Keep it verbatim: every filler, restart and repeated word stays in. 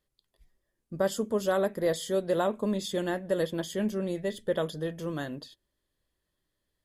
Va suposar la creació de l'Alt Comissionat de les Nacions Unides per als Drets Humans.